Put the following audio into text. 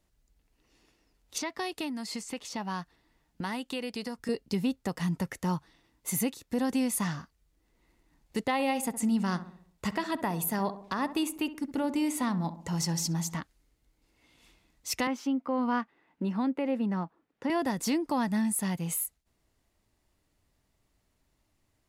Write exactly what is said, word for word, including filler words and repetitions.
記者会見の出席者はマイケル・デュドク・デュビット監督と鈴木プロデューサー。舞台挨拶には高畑勲アーティスティックプロデューサーも登場しました。司会進行は日本テレビの豊田純子アナウンサーです。